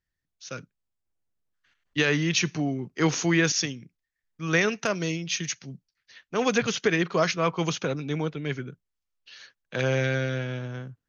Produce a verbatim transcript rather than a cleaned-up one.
sabe? E aí, tipo, eu fui assim, lentamente, tipo. Não vou dizer que eu superei, porque eu acho que não é o que eu vou superar em nenhum momento da minha vida. É...